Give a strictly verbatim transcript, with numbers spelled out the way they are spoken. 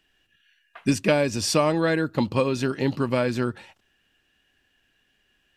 This guy is a songwriter, composer, improviser,